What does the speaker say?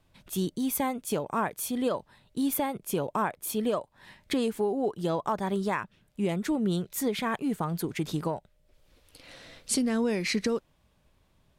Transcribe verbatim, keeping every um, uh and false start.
即一三九二七六一三九二七六。这一服务由澳大利亚原住民自杀预防组织提供。新南威尔士州